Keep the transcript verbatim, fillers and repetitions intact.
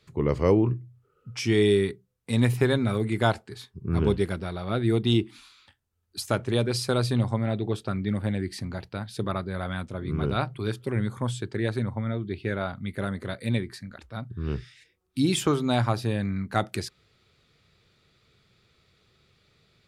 Εύκολα φάουλ. Και δεν ήθελε να δω και κάρτες, ναι. από ό,τι κατάλαβα, διότι στα τρία τέσσερα συνεχόμενα του Κωνσταντίνοφ ένεδειξε κάρτα σε παρατεραμένα τραβήγματα. Ναι. Του δεύτερου ημίχρονου σε τρία συνεχόμενα του Τεχέρα μικρά-μικρά ένεδειξε κάρτα. Ναι. Ίσως να έχασαν κάποιες